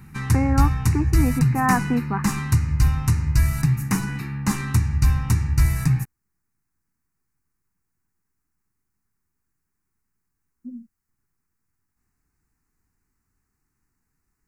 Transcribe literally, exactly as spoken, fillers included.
Pero, ¿qué significa FIFA?